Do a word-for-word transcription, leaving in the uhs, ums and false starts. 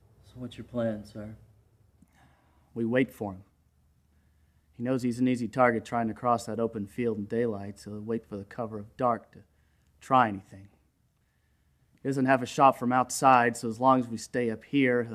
So what's your plan, sir? We wait for him. He knows he's an easy target trying to cross that open field in daylight, so he'll wait for the cover of dark to try anything. He doesn't have a shot from outside, so as long as we stay up here,